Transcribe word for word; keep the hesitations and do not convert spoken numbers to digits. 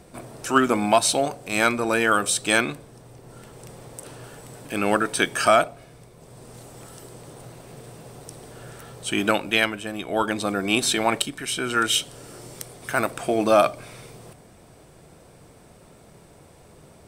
through the muscle and the layer of skin in order to cut, so you don't damage any organs underneath. So you want to keep your scissors kind of pulled up.